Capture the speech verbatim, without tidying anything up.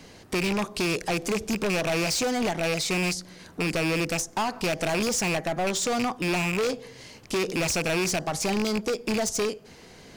tenemos que hay tres tipos de radiaciones, las radiaciones ultravioletas A, que atraviesan la capa de ozono, las B, que las atraviesa parcialmente, y la C,